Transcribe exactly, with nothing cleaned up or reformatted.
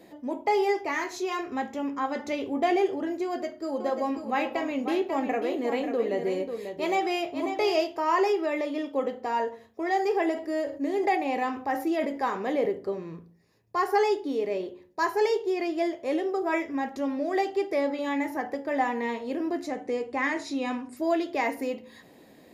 முட்டையில் கால்சியம் மற்றும் அவற்றை உடலில் உறிஞ்சுவதற்கு உதவும் வைட்டமின் டி போன்றவை நிறைந்துள்ளது. எனவே முட்டையை காலை வேளையில் கொடுத்தால் குழந்தைகளுக்கு நீண்ட நேரம் பசியெடுக்காமல் இருக்கும். பசலைக்கீரை. பசலைக்கீரையில் எலும்புகள் மற்றும் மூளைக்கு தேவையான சத்துக்களான இரும்பு சத்து, கால்சியம், ஃபோலிக் ஆசிட்